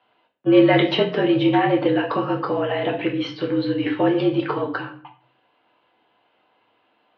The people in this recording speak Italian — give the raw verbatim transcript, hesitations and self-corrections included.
Nella ricetta originale della Coca-Cola era previsto l'uso di foglie di coca.